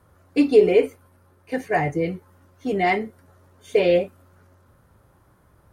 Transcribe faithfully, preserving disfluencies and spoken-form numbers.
ei gilydd, cyffredin, hunain, lle.